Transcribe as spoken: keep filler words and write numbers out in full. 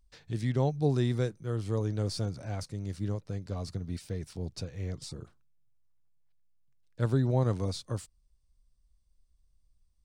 If you don't believe it, there's really no sense asking if you don't think God's going to be faithful to answer. Every one of us are